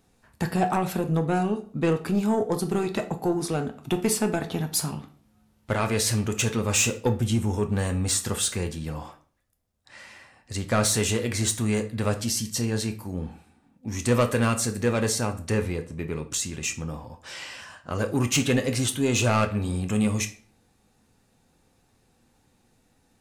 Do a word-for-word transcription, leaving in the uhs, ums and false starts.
Také Alfred Nobel byl knihou Odzbrojte okouzlen. V dopise Bertě napsal: Právě jsem dočetl vaše obdivuhodné mistrovské dílo. Říká se, že existuje dva tisíce jazyků. Už devatenáct set devadesát devět by bylo příliš mnoho. Ale určitě neexistuje žádný, do něhož...